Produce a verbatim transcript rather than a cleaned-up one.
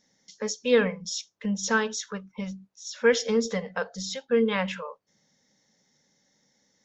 experience coincides with his first instance of the supernatural.